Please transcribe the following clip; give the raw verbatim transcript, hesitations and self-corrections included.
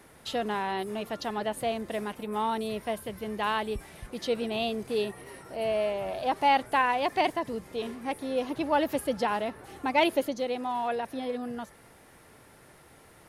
Noi facciamo da sempre matrimoni, feste aziendali, ricevimenti, eh, è, aperta, è aperta a tutti, a chi, a chi vuole festeggiare. Magari festeggeremo la fine di uno